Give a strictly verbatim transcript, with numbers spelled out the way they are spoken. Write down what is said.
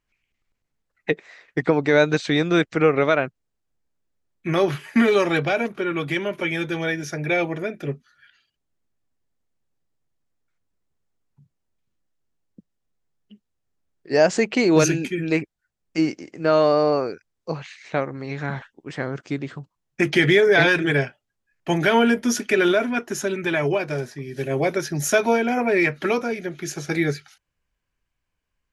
Es como que van destruyendo y después lo reparan. No, no lo reparan, pero lo queman para que no te mueras desangrado por dentro. Ya sé que Así igual que, le... y- y- no... Oh, la hormiga. Pucha, a ver qué dijo. es que pierde, a ver, mira. Pongámosle entonces que las larvas te salen de la guata, así, de la guata hacia un saco de larva y explota y te empieza a salir así.